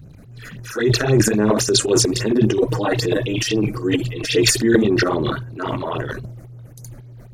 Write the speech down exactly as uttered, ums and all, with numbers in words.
Freytag's analysis was intended to apply to ancient Greek and Shakespearean drama, not modern.